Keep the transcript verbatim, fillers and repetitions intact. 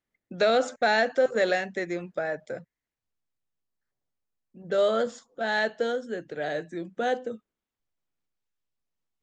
Dos patos delante de un pato. Dos patos detrás de un pato.